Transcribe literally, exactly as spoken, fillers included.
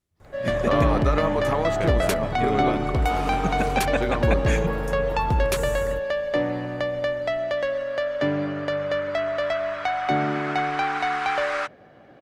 아, 나를 한번 당황시켜보세요. 그러면 제가 한번.